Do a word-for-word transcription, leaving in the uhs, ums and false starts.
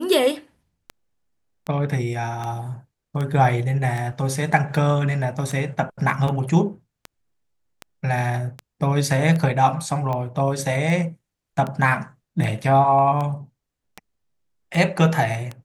gì? Tôi thì à, tôi gầy nên là tôi sẽ tăng cơ, nên là tôi sẽ tập nặng hơn một chút, là tôi sẽ khởi động xong rồi tôi sẽ tập nặng để cho ép cơ thể,